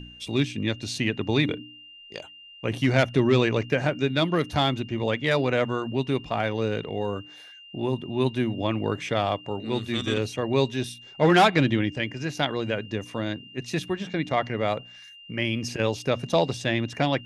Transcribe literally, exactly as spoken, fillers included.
solution. You have to see it to believe it. Yeah. Like you have to really like to have the number of times that people are like, yeah, whatever, we'll do a pilot, or we'll, we'll do one workshop, or we'll mm-hmm. do this, or we'll just, or we're not going to do anything because it's not really that different. It's just, we're just going to be talking about main sales stuff. It's all the same. It's kind of like